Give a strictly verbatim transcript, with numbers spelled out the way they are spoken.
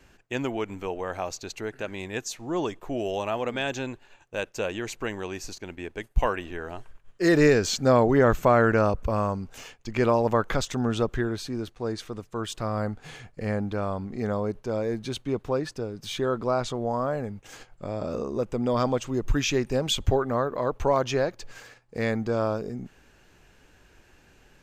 in the Woodinville Warehouse District. I mean, it's really cool, and I would imagine that uh, your spring release is going to be a big party here, huh? It is. No, we are fired up um, to get all of our customers up here to see this place for the first time, and um, you know, it uh, it'd just be a place to share a glass of wine and uh, let them know how much we appreciate them supporting our our project, and. Uh, and